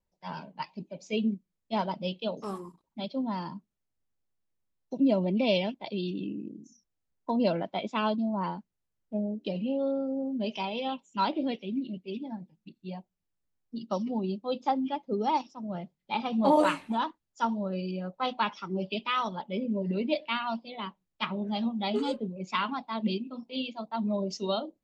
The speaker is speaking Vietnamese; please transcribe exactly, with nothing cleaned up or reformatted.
uh, bạn thực tập sinh, nhưng mà bạn đấy kiểu ờ. nói chung là cũng nhiều vấn đề lắm, tại vì không hiểu là tại sao, nhưng mà uh, kiểu như mấy cái uh, nói thì hơi tế nhị một tí, nhưng mà bị uh, bị có mùi hôi chân các thứ ấy, xong rồi lại hay ngồi Ôi. quạt nữa, xong rồi uh, quay quạt thẳng về phía tao, và bạn đấy thì ngồi đối diện tao, thế là cả một ngày hôm đấy ngay từ buổi sáng mà tao đến công ty xong tao ngồi xuống